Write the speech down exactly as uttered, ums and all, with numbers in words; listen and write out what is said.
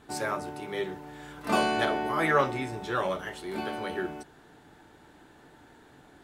sounds of D major. Um, now, while you're on Ds in general, and actually you definitely hear